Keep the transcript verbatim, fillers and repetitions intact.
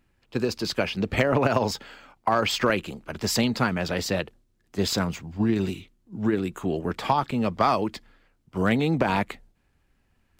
to this discussion. The parallels are striking. But at the same time, as I said, this sounds really, really cool. We're talking about bringing back